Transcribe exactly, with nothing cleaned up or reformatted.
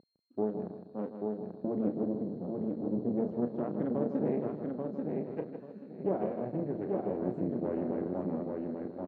What do you, what do you, what do you, what do you, what do you think that's worth talking about today? Talking about today? Yeah, I, I think there's a couple of reasons why you might want to, why you might want